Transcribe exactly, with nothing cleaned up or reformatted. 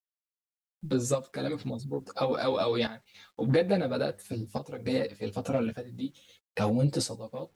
بالضبط كلامِك مضبوط أوي، أوي، أوي يعني، وبجد أنا بدأت في الفترة الجاية في الفترة اللي فاتت دي كوّنت صداقات